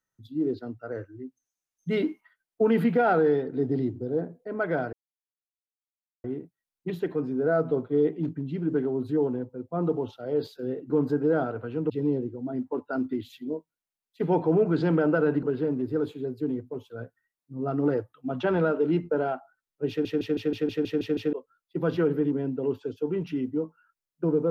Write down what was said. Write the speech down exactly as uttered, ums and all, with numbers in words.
consigliere Santarelli, di unificare le delibere e magari, visto e considerato che il principio di precauzione, per quanto possa essere considerare, facendo generico ma importantissimo, si può comunque sempre andare a ripresentare sia le associazioni che forse non l'hanno letto, ma già nella delibera si faceva riferimento allo stesso principio, dove